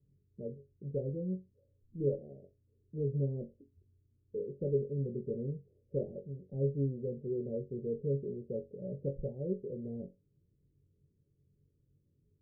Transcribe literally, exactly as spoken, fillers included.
like dragons, yeah, was not started in the beginning. So as we went through and as we go to it, it was like a surprise and not